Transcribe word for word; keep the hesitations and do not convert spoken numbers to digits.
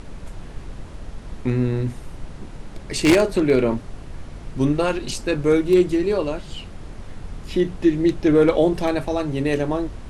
Hmm, şeyi hatırlıyorum. Bunlar işte bölgeye geliyorlar. Hittir mittir böyle on tane falan yeni eleman